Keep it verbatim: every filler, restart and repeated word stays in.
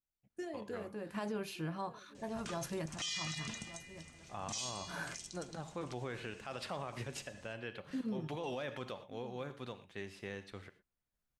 对对对，他就是，然后大家会比较推荐他的唱法。啊，那那会不会是他的唱法比较简单这种？我不过我也不懂，我我也不懂这些，就是